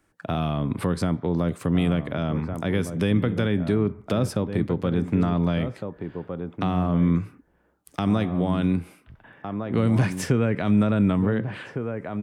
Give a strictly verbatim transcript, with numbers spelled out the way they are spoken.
Um, for example, like for me, like um, example, I guess like the impact me, that I do uh, does help people, but it's not like people, but it's not um, like, I'm like um, one. I'm like going one, back to like I'm not a number. Back to like I'm